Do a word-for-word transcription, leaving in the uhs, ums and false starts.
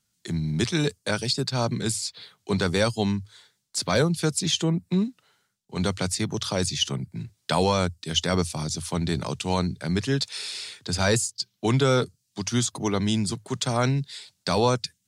im Mittel errechnet haben, ist unter Verum zweiundvierzig Stunden, unter Placebo dreißig Stunden. Dauer der Sterbephase von den Autoren ermittelt. Das heißt, unter Butylscobalamin subkutan dauert